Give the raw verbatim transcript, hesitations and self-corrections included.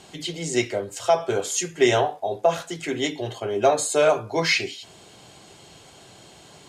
Utilisé comme frappeur suppléant en particulier contre les lanceurs gauchers.